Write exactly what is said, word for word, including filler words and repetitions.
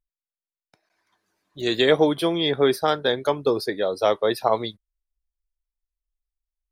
爺爺好鍾意去山頂甘道食油炸鬼炒麵